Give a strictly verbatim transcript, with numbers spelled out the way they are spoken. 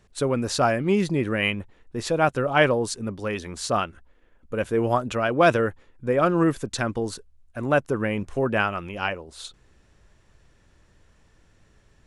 So when the Siamese need rain, they set out their idols in the blazing sun. But if they want dry weather, they unroof the temples and let the rain pour down on the idols.